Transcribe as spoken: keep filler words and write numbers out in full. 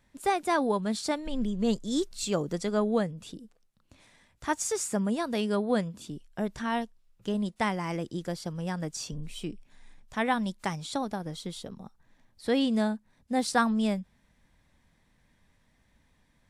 在在我们生命里面已久的这个问题，它是什么样的一个问题，而它给你带来了一个什么样的情绪，它让你感受到的是什么。所以呢，那上面